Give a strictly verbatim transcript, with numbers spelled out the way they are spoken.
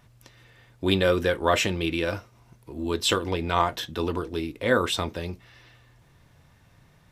We know that Russian media would certainly not deliberately air something